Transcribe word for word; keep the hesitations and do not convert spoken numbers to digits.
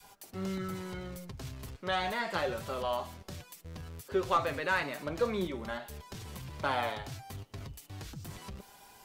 อืมนายแน่ใจเหรอเซอร์ลอฟคือความเป็นไปได้เนี่ยมันก็มีอยู่นะแต่